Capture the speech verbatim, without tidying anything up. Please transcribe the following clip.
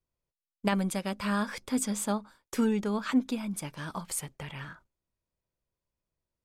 남은 자가 다 흩어져서 둘도 함께한 자가 없었더라.